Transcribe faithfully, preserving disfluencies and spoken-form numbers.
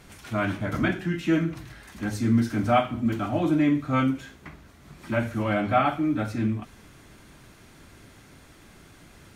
kleine Pergamenttütchen, dass ihr ein bisschen Saatgut mit nach Hause nehmen könnt, vielleicht für euren Garten, dass ihr